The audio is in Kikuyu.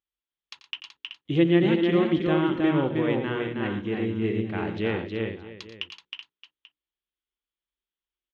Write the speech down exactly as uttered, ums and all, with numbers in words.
Ihenya rĩa kilomita mĩrongo ĩna na igĩrĩ rĩ Kajenje.